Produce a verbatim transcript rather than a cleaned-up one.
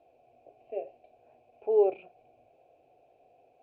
Fifth, pur.